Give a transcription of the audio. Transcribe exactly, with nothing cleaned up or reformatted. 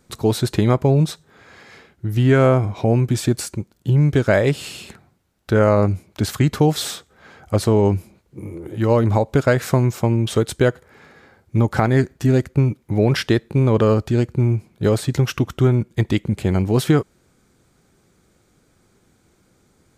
großes Thema bei uns. Wir haben bis jetzt im Bereich der, des Friedhofs, also ja im Hauptbereich vom, vom Salzberg, noch keine direkten Wohnstätten oder direkten ja, Siedlungsstrukturen entdecken können. Was wir